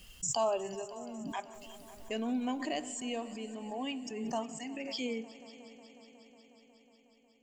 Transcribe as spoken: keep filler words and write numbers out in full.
histórias. Eu não, eu não, não cresci ouvindo muito, então sempre que